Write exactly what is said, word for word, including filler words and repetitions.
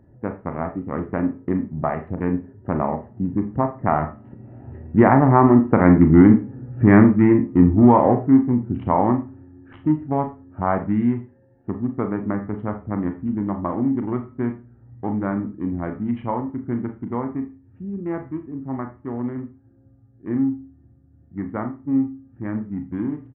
Das verrate ich euch dann im weiteren Verlauf dieses Podcasts. Wir alle haben uns daran gewöhnt, Fernsehen in hoher Auflösung zu schauen. Stichwort H D. Zur Fußball-Weltmeisterschaft haben ja viele nochmal umgerüstet, um dann in H D schauen zu können. Das bedeutet viel mehr Bildinformationen im gesamten Fernsehbild.